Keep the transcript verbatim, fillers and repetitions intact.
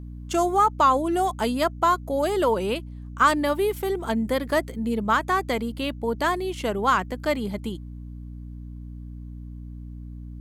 ચૌવા Paulo Ayyappa કોએલ્હોએ આ નવી film અંતર્ગત નિર્માતા તરીકે પોતાની શરૂઆત કરી હતી.